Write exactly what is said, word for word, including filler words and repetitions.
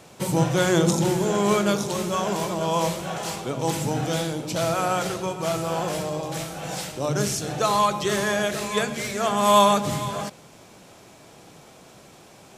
افق خون خدا به افق کرب و بلا داره صدا گریه میاد.